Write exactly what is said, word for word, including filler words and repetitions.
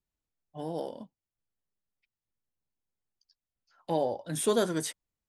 哦。哦，你说到这个情